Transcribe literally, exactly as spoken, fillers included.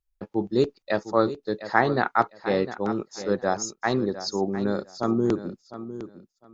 Der Republik erfolgte keine Abgeltung für das eingezogene Vermögen.